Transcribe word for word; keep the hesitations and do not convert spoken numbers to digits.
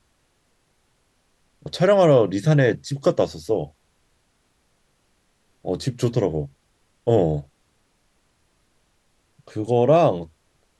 어, 촬영하러 리산에 집 갔다 왔었어. 어, 집 좋더라고. 어, 그거랑